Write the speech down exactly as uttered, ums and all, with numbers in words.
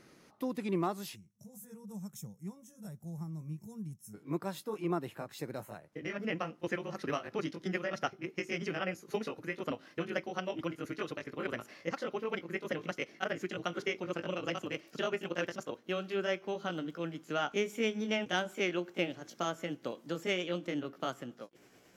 倒的に貧しい。厚生労働白書よんじゅう代後半の未婚率、昔と今で比較してください。令和にねん版厚生労働白書では、当時直近でございました平成にじゅうななねん総務省国税調査のよんじゅう代後半の未婚率の数値を紹介するところでございます。白書の公表後に国税調査におきまして新たに数値の補完として公表されたものがございますので、そちらを別にお答えいたしますと、よんじゅう代後半の未婚率は平成にねん男性 ろくてんはちパーセント、女性 よんてんろくパーセント。